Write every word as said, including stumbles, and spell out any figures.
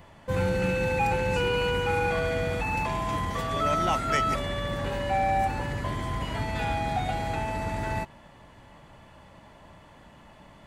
Walang lambing.